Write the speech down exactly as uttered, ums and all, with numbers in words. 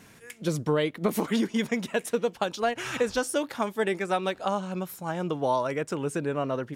just break before you even get to the punchline. It's just so comforting because I'm like, oh, I'm a fly on the wall. I get to listen in on other people's